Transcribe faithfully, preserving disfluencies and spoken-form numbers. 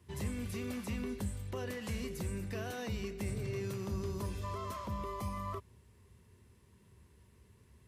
झिम झिम झिम परली झिमकाई देऊ।